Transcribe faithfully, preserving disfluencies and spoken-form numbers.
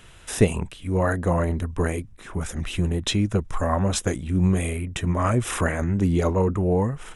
think you are going to break with impunity the promise that you made to my friend the Yellow Dwarf?